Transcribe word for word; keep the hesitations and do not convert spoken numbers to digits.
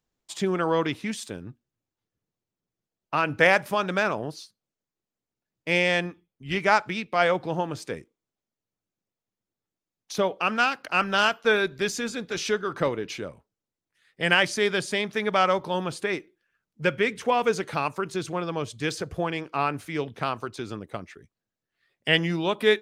two in a row to Houston on bad fundamentals, and you got beat by Oklahoma State. So I'm not, I'm not the, this isn't the sugar-coated show. And I say the same thing about Oklahoma State. The Big twelve as a conference is one of the most disappointing on-field conferences in the country. And you look at